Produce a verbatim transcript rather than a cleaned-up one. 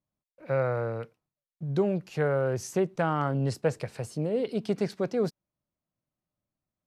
Euh, donc, heu, c'est un une espèce qui a fasciné et qui est exploitée au